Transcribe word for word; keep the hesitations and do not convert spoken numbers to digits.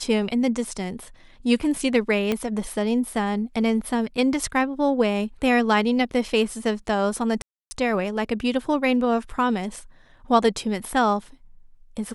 tomb in the distance, you can see the rays of the setting sun, and in some indescribable way, they are lighting up the faces of those on the stairway like a beautiful rainbow of promise, while the tomb itself is